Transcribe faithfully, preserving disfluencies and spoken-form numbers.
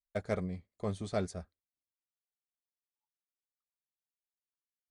la carne con su salsa.